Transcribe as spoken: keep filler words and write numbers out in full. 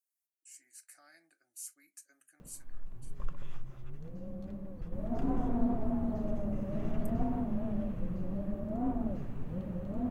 She's kind and sweet and considerate.